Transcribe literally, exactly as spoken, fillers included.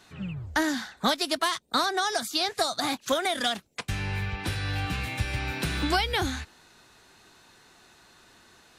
Ah, oye, ¿qué pa? Oh, no, lo siento. Eh, fue un error. Bueno...